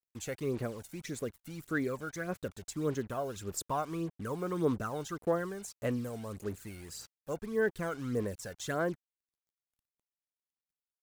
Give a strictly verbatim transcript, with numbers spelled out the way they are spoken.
Checking account with features like fee-free overdraft up to two hundred dollars with SpotMe, no minimum balance requirements, and no monthly fees. Open your account in minutes at Chime.